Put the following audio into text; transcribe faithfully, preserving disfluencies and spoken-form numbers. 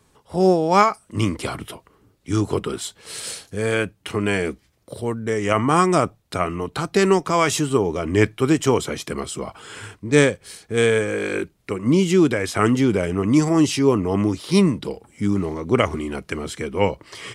方は人気あるということです。えー、っとねこれ山形の立野川酒造がネットで調査してますわ。で、えー、っとにじゅう代さんじゅう代の日本酒を飲む頻度いうのがグラフになってますけど、